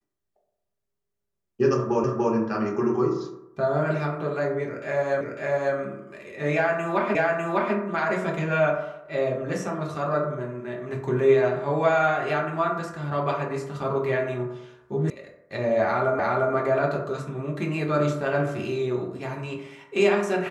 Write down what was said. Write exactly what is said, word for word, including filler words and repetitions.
ايه الاخبار الاخبار انت عامل ايه؟ كله كويس؟ تمام، الحمد لله كبير. آم آم يعني واحد يعني واحد معرفة كده. آم، لسه متخرج من من الكلية. هو يعني مهندس كهرباء حديث تخرج يعني و- وب- آه، على على مجالات القسم، ممكن يقدر يشتغل في ايه، ويعني ايه احسن